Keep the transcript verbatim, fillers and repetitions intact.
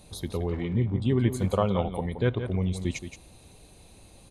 світової війни будівлі Центрального комітету комуністичної